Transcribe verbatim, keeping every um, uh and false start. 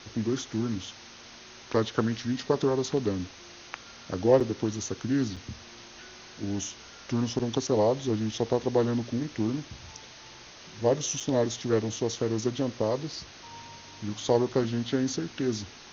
com dois turnos, praticamente vinte e quatro horas rodando. Agora, depois dessa crise, os turnos foram cancelados, a gente só está trabalhando com um turno. Vários funcionários tiveram suas férias adiantadas e o que sobra para a gente é a incerteza.